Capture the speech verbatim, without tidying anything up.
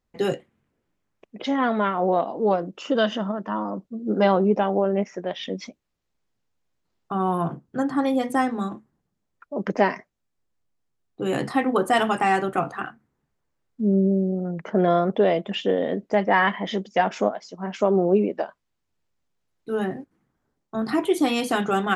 对。这样吗？我我去的时候倒没有遇到过类似的事情。哦，那他那天在吗？我不在。对呀，他如果在的话，大家都找他。嗯，可能对，就是在家还是比较说喜欢说母语的。对，嗯，他之前也想转码